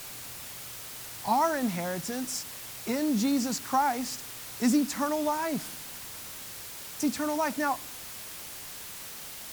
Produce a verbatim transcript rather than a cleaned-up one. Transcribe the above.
Our inheritance in Jesus Christ is eternal life. It's eternal life. Now,